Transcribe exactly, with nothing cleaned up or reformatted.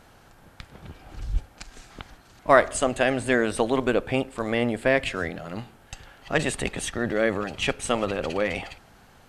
All right, sometimes there's a little bit of paint from manufacturing on them. I just take a screwdriver and chip some of that away.